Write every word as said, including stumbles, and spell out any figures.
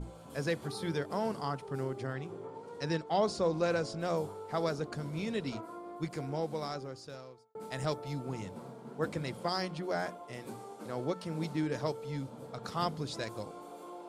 as they pursue their own entrepreneurial journey, and then also let us know how as a community we can mobilize ourselves and help you win. Where can they find you at, and you know, what can we do to help you accomplish that goal?